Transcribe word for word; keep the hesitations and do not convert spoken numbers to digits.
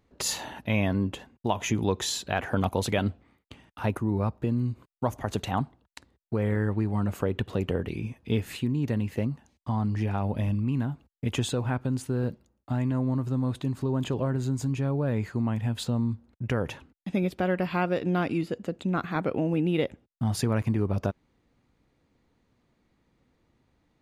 And Lakshu looks at her knuckles again. I grew up in rough parts of town, where we weren't afraid to play dirty. If you need anything on Zhao and Mina, it just so happens that I know one of the most influential artisans in Jiaowei who might have some dirt. I think it's better to have it and not use it than to not have it when we need it. I'll see what I can do about that.